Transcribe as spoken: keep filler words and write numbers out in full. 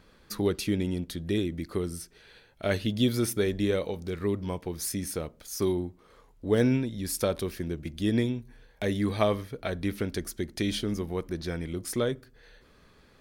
who are tuning in today, because uh, he gives us the idea of the roadmap of C S A P. So when you start off in the beginning, uh, you have uh, different expectations of what the journey looks like.